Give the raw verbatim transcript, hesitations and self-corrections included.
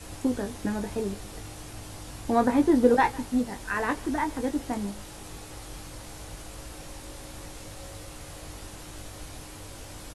مبسوطه لما بحل وما بحسش بالوقت فيها، على عكس بقى الحاجات التانية.